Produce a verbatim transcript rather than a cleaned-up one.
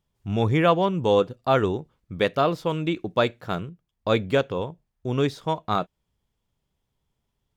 মহীৰাৱণ বধ আৰু বেতাল চণ্ডী উপাখ্যান অজ্ঞাত ঊনৈছশ আঠ